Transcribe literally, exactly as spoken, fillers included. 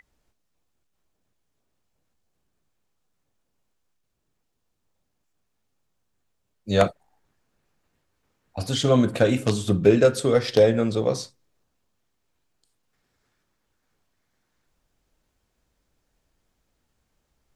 Ja. Hast du schon mal mit K I versucht, so Bilder zu erstellen und sowas?